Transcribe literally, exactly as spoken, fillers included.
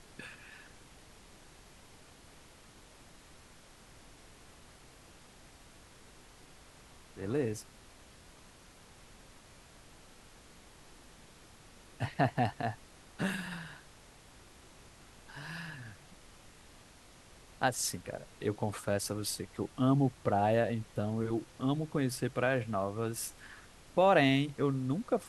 Beleza. Assim, cara, eu confesso a você que eu amo praia, então eu amo conhecer praias novas. Porém, eu nunca